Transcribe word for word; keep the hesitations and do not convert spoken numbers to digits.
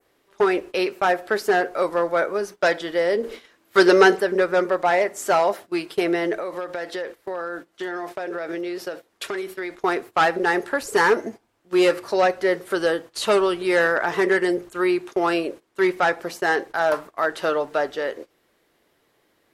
point eight five percent over what was budgeted. For the month of November by itself, we came in over budget for general fund revenues of twenty-three point five nine percent. We have collected for the total year one hundred three point three five percent of our total budget.